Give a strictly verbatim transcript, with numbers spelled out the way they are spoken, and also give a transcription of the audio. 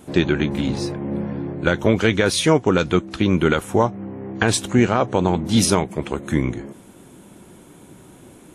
de l'Église. La Congrégation pour la doctrine de la foi instruira pendant dix ans contre Kung.